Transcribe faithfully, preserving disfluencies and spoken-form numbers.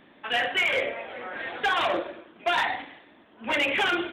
That's it. So, but when it comes